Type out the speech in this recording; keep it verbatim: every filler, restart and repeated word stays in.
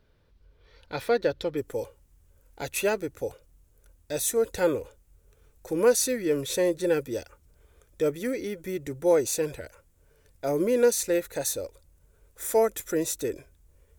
Afagyato bepɔ, Atwea bepɔ, Asuo Tano, Kumasi Wiemhyɛn Gyinabea, W E B Du Bois Center, Elmina Slave Castle, Fort Princeton,